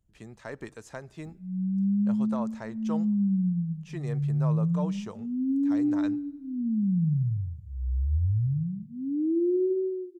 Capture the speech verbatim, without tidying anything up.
评台北的餐厅，然后到台中，去年评到了高雄、台南。